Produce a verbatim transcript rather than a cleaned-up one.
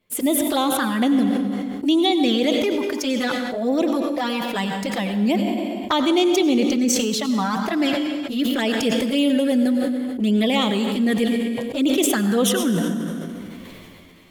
Business class ആണെന്നും നിങ്ങൾ നേരത്തെ ബുക്ക് ചെയ്ത ഓവർ ബുക്ക്ഡായ ഫ്ലൈറ്റ് കഴിഞ്ഞ് പതിനഞ്ച് മിനിറ്റിന് ശേഷം മാത്രമേ ഈ ഫ്ലൈറ്റ് എത്തുകയുള്ളൂവെന്നും നിങ്ങളെ അറിയിക്കുന്നതിൽ എനിക്ക് സന്തോഷമുണ്ട്.